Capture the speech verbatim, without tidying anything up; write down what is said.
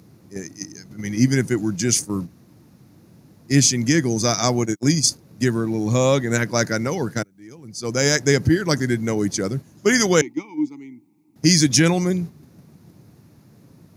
I mean, even if it were just for ish and giggles, I, I would at least give her a little hug and act like I know her kind of deal. And so they they appeared like they didn't know each other. But either way it goes, I mean, he's a gentleman.